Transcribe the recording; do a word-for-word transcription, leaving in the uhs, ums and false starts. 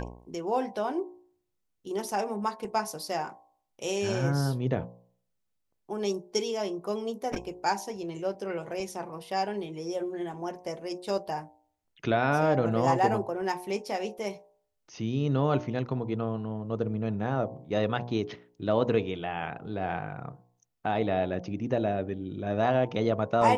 de Bolton y no sabemos más qué pasa. O sea, Ah, es mira. una intriga incógnita de qué pasa y en el otro lo redesarrollaron y le dieron una muerte re chota. O sea, Claro, lo no, regalaron como, con una flecha, ¿viste? sí, no, al final como que no, no, no terminó en nada. Po. Y además que la otra que la, la, ay, la, la chiquitita, la de la daga que haya matado al